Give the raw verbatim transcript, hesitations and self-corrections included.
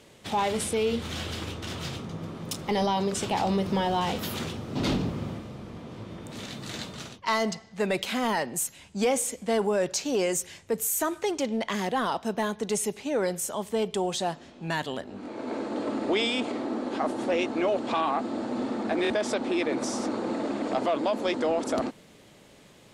privacy and allow me to get on with my life. And the McCanns. Yes, there were tears, but something didn't add up about the disappearance of their daughter, Madeleine. We have played no part in the disappearance of our lovely daughter.